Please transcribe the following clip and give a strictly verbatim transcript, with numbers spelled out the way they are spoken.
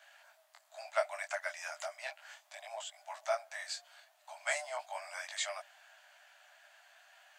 cumplan con esta calidad también. Tenemos importantes convenios con la dirección